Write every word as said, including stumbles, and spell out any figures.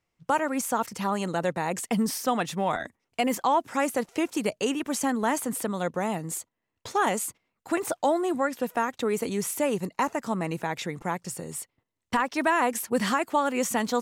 buttery soft Italian leather bags, and so much more. And is all priced at fifty to eighty percent less than similar brands. Plus, Quince only works with factories that use safe and ethical manufacturing practices. Pack your bags with high-quality essentials